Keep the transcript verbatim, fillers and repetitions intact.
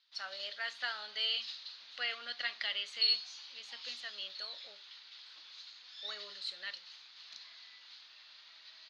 Saber hasta dónde puede uno trancar ese, ese pensamiento o, o evolucionarlo.